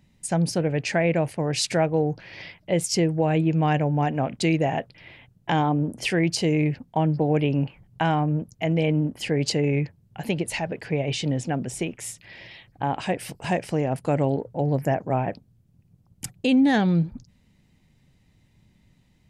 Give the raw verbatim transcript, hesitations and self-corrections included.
some sort of a trade-off or a struggle as to why you might or might not do that, um, through to onboarding, um, and then through to, I think it's habit creation is number six. Uh, hope, hopefully I've got all, all of that right. In um,